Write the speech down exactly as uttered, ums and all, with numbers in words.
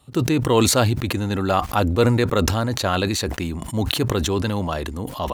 ത്വത്തെ പ്രോത്സാഹിപ്പിക്കുന്നതിനുള്ള അക്ബറിന്റെ പ്രധാന ചാലകശക്തിയും മുഖ്യ പ്രചോദനവുമായിരുന്നു അവ.